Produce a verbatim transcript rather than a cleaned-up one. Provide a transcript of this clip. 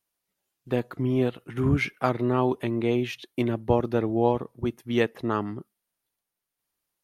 The Khmer Rouge are now engaged in a border war with Vietnam.